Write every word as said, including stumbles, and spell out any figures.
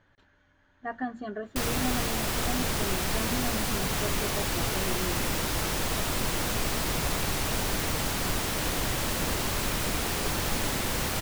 La canción recibe una nominación a los Premios Grammy a Mejor Interpretación Femenina.